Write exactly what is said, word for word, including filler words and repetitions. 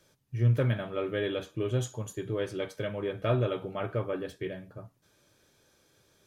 Juntament amb l'Albera i les Cluses constitueix l'extrem oriental de la comarca vallespirenca.